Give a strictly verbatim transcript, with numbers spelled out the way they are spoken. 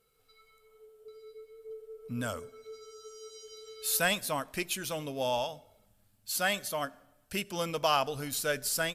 No. Saints aren't pictures on the wall. Saints aren't people in the Bible who said saint